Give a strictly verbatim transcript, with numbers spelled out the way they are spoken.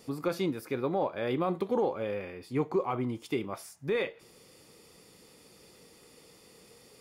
難しいんですけれども、えー、今のところ、えー、よく浴びに来ています。で、